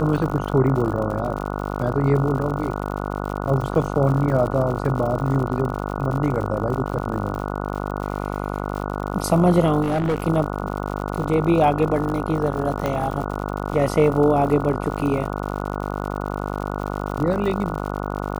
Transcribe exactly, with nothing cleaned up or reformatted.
तो मैं उसे कुछ थोड़ी बोल रहा हूँ यार, मैं तो ये बोल रहा हूँ कि अब उसका फ़ोन नहीं आता, उससे बात नहीं होती, जब मन नहीं करता भाई कुछ करने का। समझ रहा हूँ यार, लेकिन अब तुझे भी आगे बढ़ने की ज़रूरत है यार, अब जैसे वो आगे बढ़ चुकी है यार। लेकिन